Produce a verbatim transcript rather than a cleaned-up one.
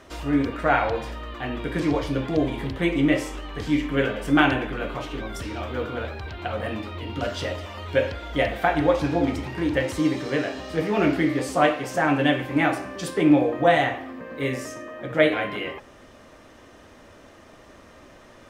through the crowd, and because you're watching the ball, you completely miss the huge gorilla. It's a man in a gorilla costume, obviously, you know, a real gorilla. That would end in bloodshed. But yeah, the fact you're watching the ball means you completely don't see the gorilla. So if you want to improve your sight, your sound and everything else, just being more aware is a great idea.